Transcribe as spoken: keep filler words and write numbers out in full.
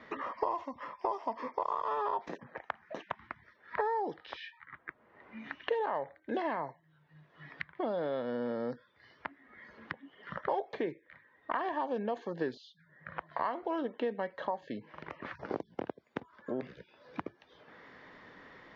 Oh, oh, oh. Ouch. Get out now. Uh, okay, I have enough of this. I'm going to get my coffee.